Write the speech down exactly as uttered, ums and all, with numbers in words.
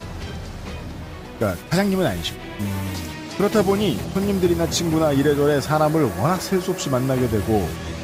그러니까 사장님은 아니시고. 음. 그렇다 보니 손님들이나 친구나 이래저래 사람을 워낙 셀 수 없이 만나게 되고